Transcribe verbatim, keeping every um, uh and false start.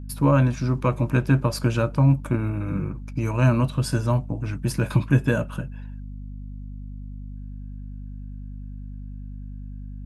L'histoire n'est toujours pas complétée parce que j'attends que qu'il y aurait une autre saison pour que je puisse la compléter après.